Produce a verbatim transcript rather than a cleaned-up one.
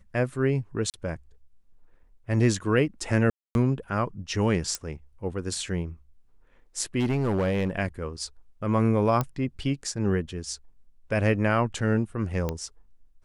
every respect, and his great tenor boomed out joyously over the stream, speeding away in echoes among the lofty peaks and ridges that had now turned from hills